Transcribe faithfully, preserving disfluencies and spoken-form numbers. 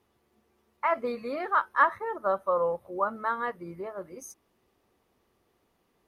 Ad iliɣ axiṛ d afṛux, wamma ad iliɣ d isem.